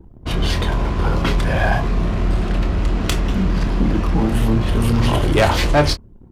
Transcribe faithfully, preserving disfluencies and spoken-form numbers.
Just kind of poke that in the corner. Oh, yeah, that's